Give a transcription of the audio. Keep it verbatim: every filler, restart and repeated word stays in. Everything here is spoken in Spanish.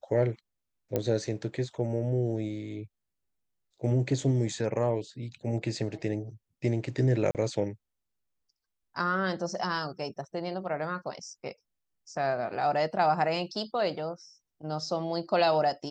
cual. O sea, siento que es como muy, como que son muy cerrados y como que siempre tienen, tienen que tener la razón. Ah, entonces, ah, ok, estás teniendo problemas con eso. Que, o sea, a la hora de trabajar en equipo, ellos no son muy colaborativos.